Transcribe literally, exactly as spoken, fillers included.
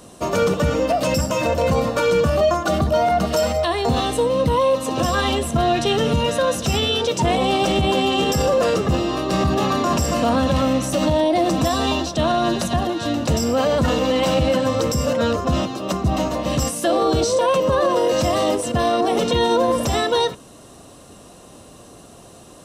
I wasn't quite surprised for to hear so strange a tale, but also kind of nudged on the sergeant to a whale. So wished I